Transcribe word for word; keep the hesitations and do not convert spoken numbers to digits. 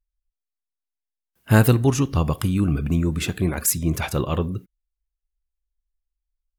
هذا البرج الطابقي المبني بشكل عكسي تحت الأرض